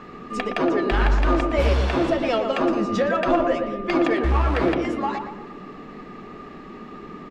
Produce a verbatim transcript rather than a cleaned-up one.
to the international stage, sending out love to his general public, featuring Harmony is like